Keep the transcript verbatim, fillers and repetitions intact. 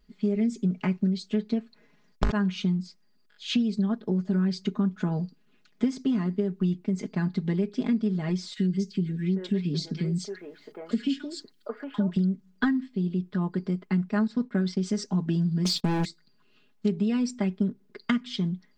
interference in administrative functions she is not authorized to control. This behavior weakens accountability and delays service delivery to residents. Officials are being unfairly targeted and council processes are being misused. The D A is taking action